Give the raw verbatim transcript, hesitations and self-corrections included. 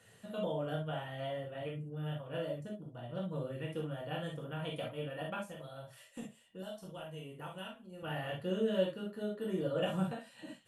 Nó có bồ lận và và em, a, hồi đó là em thích một bạn lớp mười, nói chung là đó nên tụi nó hay chọc em là đánh bắt xa bờ. Lớp xung quanh thì đông lắm, nhưng mà cứ cứ cứ cứ đi lựa đâu á.